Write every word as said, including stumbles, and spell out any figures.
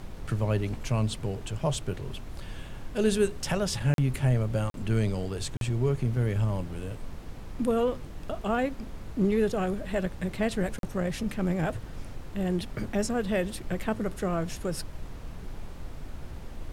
providing transport to hospitals. Elizabeth, tell us how you came about doing all this, because you're working very hard with it. Well, I knew that I had a, a cataract operation coming up, and as I'd had a couple of drives with